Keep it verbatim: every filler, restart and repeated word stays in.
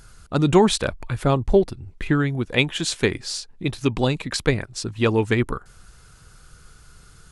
On the doorstep, I found Polton peering with anxious face into the blank expanse of yellow vapor.